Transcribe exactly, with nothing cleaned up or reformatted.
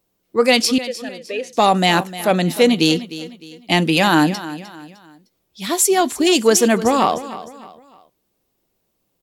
We're going to teach you some baseball math from infinity and beyond. Yasiel Puig was in a brawl.